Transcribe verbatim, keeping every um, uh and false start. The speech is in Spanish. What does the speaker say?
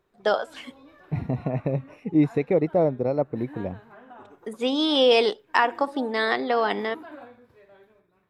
Dos. Y sé que ahorita vendrá la película. Sí, el arco final lo van a